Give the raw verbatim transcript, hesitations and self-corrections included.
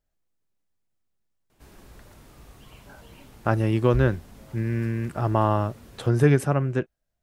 아니야, 이거는, 음, 아마 전 세계 사람들,